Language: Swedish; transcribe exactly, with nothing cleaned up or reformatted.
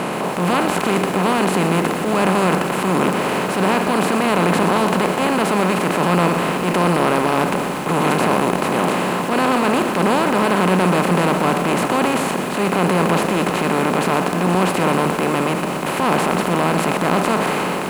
vanskligt, vansinnigt, oerhört ful. Så det här konsumerar liksom allt. Det enda som var viktigt för honom i tonåren var att han såg ut. Ja. Och när han var nitton år, då hade han redan börjat fundera på att bli skådis. Så gick han till en plastikkirurg och sa att du måste göra någonting med mitt fasansfulla ansikte. Alltså,